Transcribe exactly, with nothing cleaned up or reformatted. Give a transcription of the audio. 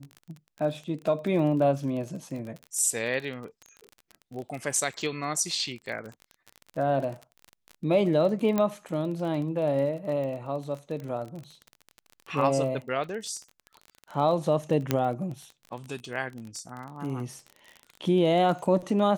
Acho de top um das minhas, assim, velho. Sério? Vou confessar que eu não assisti, cara. Cara, melhor do Game of Thrones ainda é, é House of the Dragons. House é... of the Brothers? House of the Dragons. Of the Dragons, ah. Isso. Que é a continuação